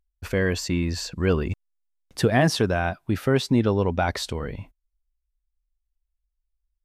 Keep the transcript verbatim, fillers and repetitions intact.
the Pharisees, really? To answer that, we first need a little backstory.